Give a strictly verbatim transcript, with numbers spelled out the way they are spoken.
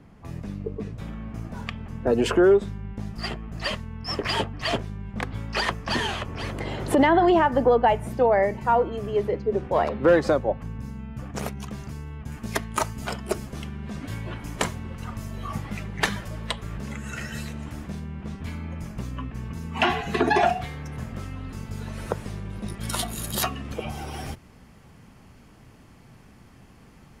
Add your screws. So now that we have the glow guide stored, how easy is it to deploy? Very simple.